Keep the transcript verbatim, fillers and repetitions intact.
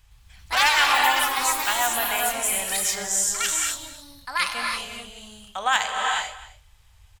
I have my days and it's just, it can be a lot.